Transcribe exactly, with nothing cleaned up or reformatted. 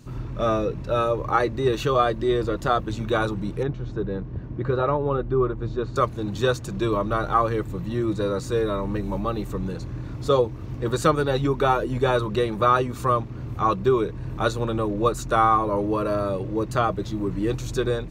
uh, uh, ideas, show ideas or topics you guys will be interested in, because I don't want to do it if it's just something just to do. I'm not out here for views. As I said, I don't make my money from this. So if it's something that you got, you guys will gain value from, I'll do it. I just want to know what style or what uh, what topics you would be interested in.